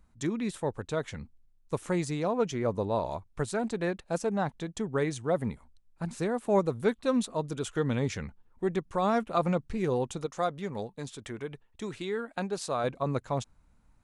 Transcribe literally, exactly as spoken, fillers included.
duties for protection, the phraseology of the law presented it as enacted to raise revenue, and therefore the victims of the discrimination were deprived of an appeal to the tribunal instituted to hear and decide on the constitution.